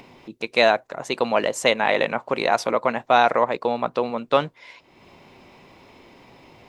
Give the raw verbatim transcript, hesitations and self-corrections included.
y que queda así como la escena, él en la oscuridad solo con la espada roja y como mató un montón.